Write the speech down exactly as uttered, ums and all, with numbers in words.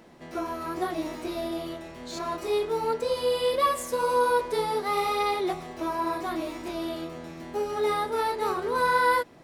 Pendant l'été, chantez bondit la sauterelle. Pendant l'été, on la voit dans l'oise.